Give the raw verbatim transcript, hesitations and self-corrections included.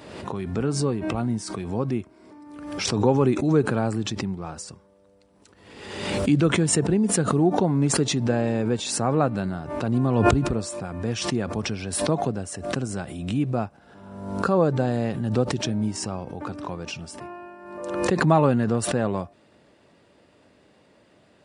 koji brzoj planinskoj vodi, što govori uvek različitim glasom. I dok joj se primicah rukom, misleći da je već savladana, ta nimalo priprosta beštija poče žestoko da se trza i giba, kao da je ne dotiče misao o kratkovečnosti. Tek malo je nedostajalo